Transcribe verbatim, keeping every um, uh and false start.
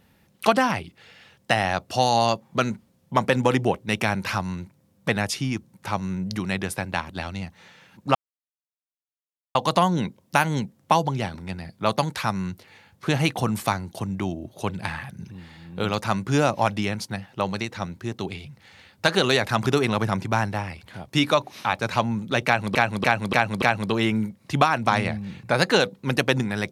ก็ได้แต่พอมันมันเป็นบริบทในการทำเป็นอาชีพทำอยู่ใน The Standard แล้วเนี่ยเราเราก็ต้องตั้งเป้าบางอย่างเหมือนกันนะเราต้องทำเพื่อให้คนฟังคนดูคนอ่านเออเราทำเพื่อ audience นะเราไม่ได้ทำเพื่อตัวเองถ้าเกิดเราอยากทำเพื่อตัวเองเราไปทำที่บ้านได้พี่ก็อาจจะทำรายการของการของการของการของการของตัวเองที่บ้านไปอ่ะแต่ถ้าเกิดมันจะเป็นหนึ่งในราย